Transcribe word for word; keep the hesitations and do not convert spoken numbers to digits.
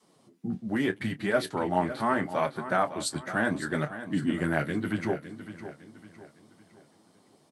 we at P P S for a long time thought that that was the trend. You're going to, you're going to have individual, individual, individual.